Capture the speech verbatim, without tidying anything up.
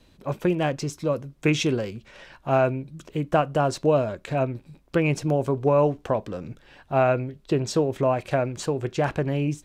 I think that just like visually, um, it that does work. Um, bring into more of a world problem um, than sort of like um, sort of a Japanese